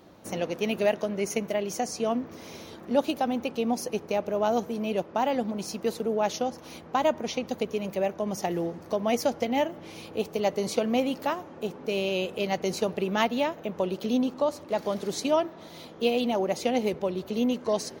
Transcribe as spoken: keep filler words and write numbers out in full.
En lo que tiene que ver con descentralización, lógicamente que hemos este, aprobado dineros para los municipios uruguayos para proyectos que tienen que ver con salud, como es sostener este, la atención médica este, en atención primaria, en policlínicos, la construcción e inauguraciones de policlínicos